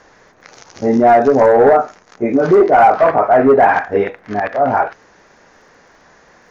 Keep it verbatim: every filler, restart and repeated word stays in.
Thì nhờ sư phụ á, thì mới biết là có Phật A Di Đà thiệt, Ngài có thật.